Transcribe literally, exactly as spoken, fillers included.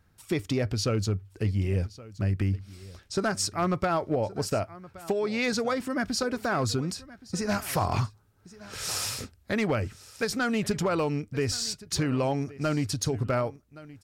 fifty episodes a, a year, maybe. So that's, I'm about, what? What's that? Four years away from episode one thousand? Is it that far? Anyway, there's no need to dwell on this too long. No need to talk about